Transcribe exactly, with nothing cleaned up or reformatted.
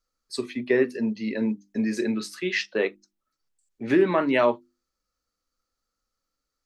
so viel Geld in, die, in, in diese Industrie steckt, will man ja auch